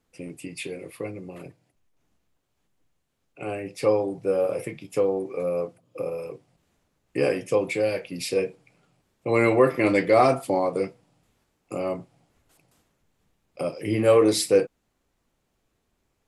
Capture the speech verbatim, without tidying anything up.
teacher and a friend of mine. I told, uh, I think he told, uh, uh, yeah, he told Jack, he said, when we were working on The Godfather, um, uh, he noticed that